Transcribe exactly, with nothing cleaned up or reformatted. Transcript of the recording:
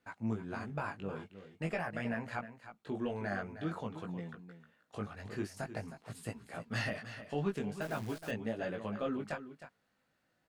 หลักหมื่นล้านบาทเลยในกระดาษใบนั้นครับถูกลงนามด้วยคนคนหนึ่งคนคนนั้นคือซัดดัมฮุสเซนครับพอพูดถึงซัดดัมฮุสเซนเนี่ยหลายๆคนก็รู้จัก